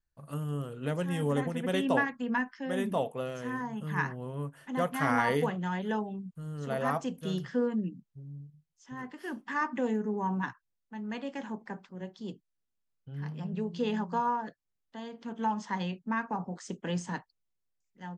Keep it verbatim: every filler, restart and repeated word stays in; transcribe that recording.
เออเรเวใช่ นิวอะไรพวกนี้ไม่ได้ productivity ตกมากดีมากขึ้นไม่ได้ตกเลยใช่โอ้โหค่ะพนักงานเรายอดขายป่วยน้อยลงเออรายรับสุขภาพจิตดีนะขึ้นอืใช่ก็มคือภาพโดยรวมอ่ะมันไม่ได้กระทบกับธุรกิจอืค่ะอย่าง ยู เค เขาก็มได้ทดลองใช้มากกว่าหกสิบบริษัทแล้ว